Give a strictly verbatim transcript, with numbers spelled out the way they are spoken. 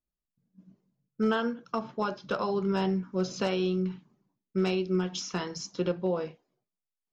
None of what the old man was saying made much sense to the boy.